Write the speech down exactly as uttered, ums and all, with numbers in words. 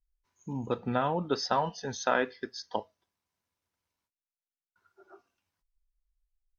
But now the sounds inside had stopped.